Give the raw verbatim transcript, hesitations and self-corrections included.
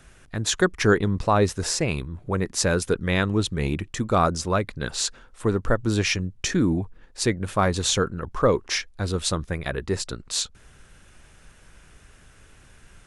And Scripture implies the same when it says that man was made to God's likeness, for the preposition to signifies a certain approach, as of something at a distance.